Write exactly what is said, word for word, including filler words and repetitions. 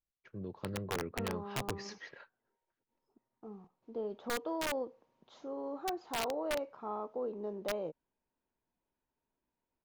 정도 가는 걸 그냥 어, 하고 있습니다. 어, 네, 저도 주 한 사, 오 회 가고 있는데,